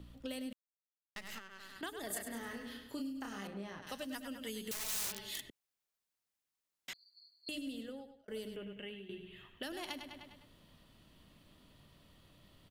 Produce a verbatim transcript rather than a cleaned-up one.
เล่นนะคะนอกเหนือจากนั้นคุณต่ายเนี่ยก็เป็นนักดนตรีด้วยที่มีลูกเรียนดนตรีแล้วใน